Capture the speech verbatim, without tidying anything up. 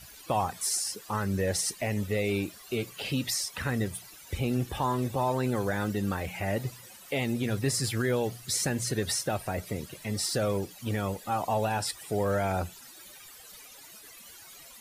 thoughts on this, and they it keeps kind of ping pong balling around in my head. And, you know, this is real sensitive stuff, I think. And so, you know, I'll, I'll ask for, uh,